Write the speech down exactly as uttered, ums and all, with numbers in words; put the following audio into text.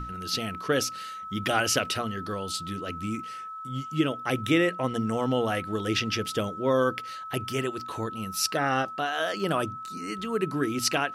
in the sand. Chris, you got to stop telling your girls to do like the you, – you know, I get it on the normal like relationships don't work. I get it with Courtney and Scott. But, uh, you know, I to a degree. Scott